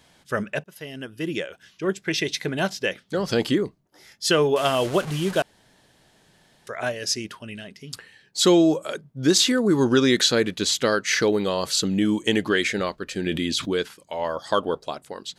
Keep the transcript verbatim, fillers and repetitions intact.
from Epiphan Video. George, appreciate you coming out today. No, thank you. So uh, what do you got for I S E twenty nineteen? So uh, this year we were really excited to start showing off some new integration opportunities with our hardware platforms.